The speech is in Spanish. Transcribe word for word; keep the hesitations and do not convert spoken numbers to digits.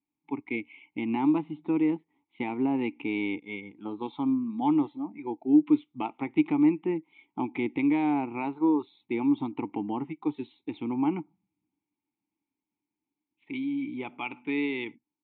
porque en ambas historias se habla de que eh, los dos son monos, ¿no? Y Goku, pues, va, prácticamente, aunque tenga rasgos, digamos, antropomórficos, es, es un humano. Sí, y aparte,